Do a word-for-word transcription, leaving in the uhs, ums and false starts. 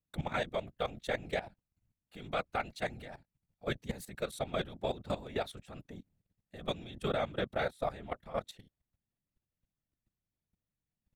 ଏବଂ ଟଙ୍ଗଚାଙ୍ଗା କିମ୍ବା ତାନଚାଙ୍ଗା ଐତିହାସିକ ସମୟରୁ ବୌଦ୍ଧ ହୋଇ ଆସୁଛନ୍ତି ଏବଂ ମିଜୋରାମରେ ପ୍ରାୟ ଶହେ ମଠ ଅଛି।